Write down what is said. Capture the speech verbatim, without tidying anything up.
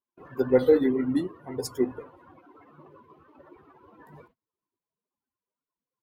the better you will be understood.